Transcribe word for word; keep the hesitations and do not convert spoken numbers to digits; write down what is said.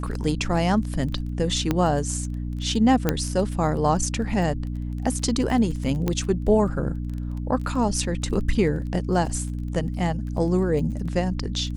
secretly triumphant though she was, she never so far lost her head as to do anything which would bore her, or cause her to appear at less than an alluring advantage.